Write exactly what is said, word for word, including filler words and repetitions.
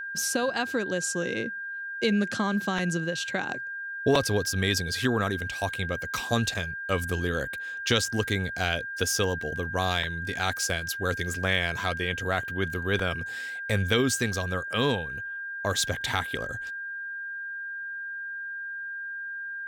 so effortlessly in the confines of this track. Well, that's what's amazing is here we're not even talking about the content of the lyric, just looking at the syllable, the rhyme, the accents, where things land, how they interact with the rhythm. And those things on their own are spectacular.